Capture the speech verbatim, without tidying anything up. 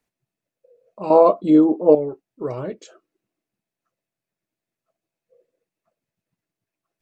Are you all right?